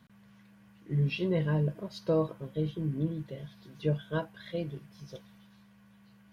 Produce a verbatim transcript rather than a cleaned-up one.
Le général instaure un régime militaire qui durera près de dix ans.